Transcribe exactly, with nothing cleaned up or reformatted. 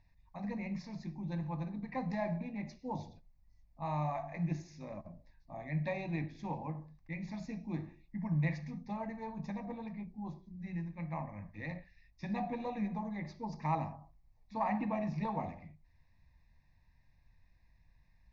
అందుకని యంగ్స్టర్స్ ఎక్కువ చనిపోతానికి because they have been exposed in this entire episode. Youngsters ఎక్కువ. ఇప్పుడు నెక్స్ట్ థర్డ్ వేవ్ చిన్నపిల్లలకి ఎక్కువ వస్తుంది ఎందుకంటా ఉంటారంటే చిన్నపిల్లలు ఇంతవరకు ఎక్స్పోజ్ కాల, సో యాంటీబాడీస్ లేవు వాళ్ళకి.